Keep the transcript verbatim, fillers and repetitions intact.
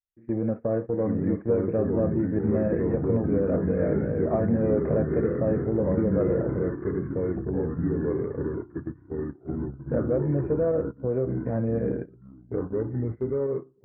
tipine sahip olan büyükler biraz daha birbirine yakın oluyor herhalde yani. Aynı karaktere sahip olabiliyorlar herhalde. Karaktere sahip olabiliyorlar herhalde. Ya ben mesela böyle yani ya ben mesela